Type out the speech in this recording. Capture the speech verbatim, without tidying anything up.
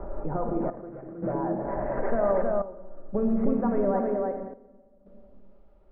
We hope we get that. So, so when we see somebody like, like